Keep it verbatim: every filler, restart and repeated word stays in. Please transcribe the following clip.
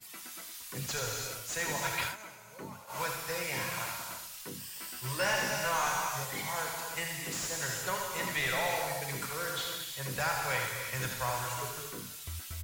and to say, well, I kind of want what they have. Let not your heart envy sinners. Don't envy at all. We've been encouraged in that way in the Proverbs.